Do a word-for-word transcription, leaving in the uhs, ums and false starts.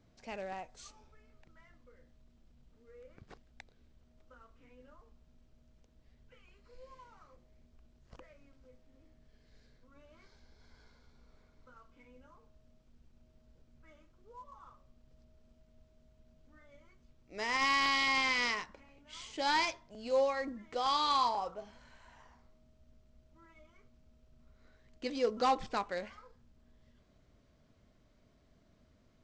Cataracts. Map. Shut your gob. Give you a gob stopper.